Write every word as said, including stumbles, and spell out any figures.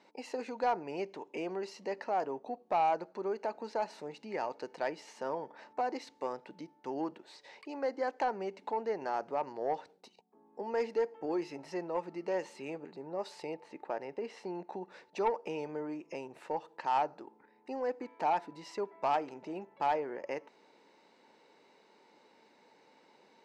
Em seu julgamento, Emery se declarou culpado por oito acusações de alta traição, para espanto de todos, e imediatamente condenado à morte. Um mês depois, em dezenove de dezembro de mil novecentos e quarenta e cinco, John Emery é enforcado. Em um epitáfio de seu pai em The Empire at